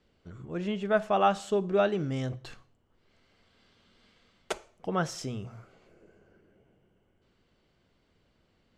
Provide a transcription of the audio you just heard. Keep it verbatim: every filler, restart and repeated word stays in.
Hoje a gente vai falar sobre o alimento. Como assim?